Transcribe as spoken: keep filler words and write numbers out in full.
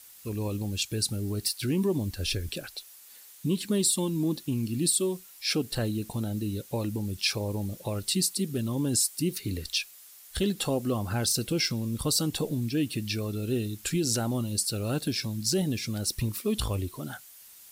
سولو آلبومش به اسم Wet Dream رو منتشر کرد. نیک میسون موند انگلیس و شد تهیه کننده ی آلبوم چهارم آرتیستی به نام استیو هیلچ. خیلی تابلو هم هر سه تاشون میخواستن تا اونجایی که جا داره توی زمان استراحتشون ذهنشون از پینک فلوید خالی کنن.